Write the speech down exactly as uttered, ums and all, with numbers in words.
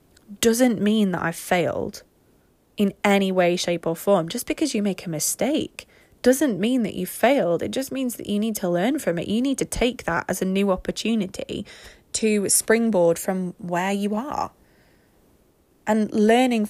doesn't mean that I've failed in any way, shape or form. Just because you make a mistake doesn't mean that you failed. It just means that you need to learn from it. You need to take that as a new opportunity to springboard from where you are. And learning